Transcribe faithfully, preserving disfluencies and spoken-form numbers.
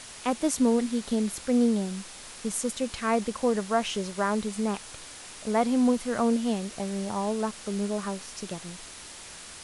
At this moment he came springing in. His sister tied the cord of rushes round his neck, led him with her own hand, and we all left the little house together.